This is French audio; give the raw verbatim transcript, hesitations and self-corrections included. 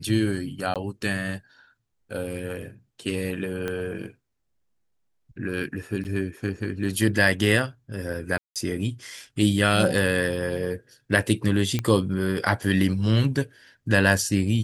du yaourtin, euh, qui est le, le, le, le, le- le dieu de la guerre, euh, de la série. Et il y a Ouais. euh, la technologie comme euh, appelée monde dans la série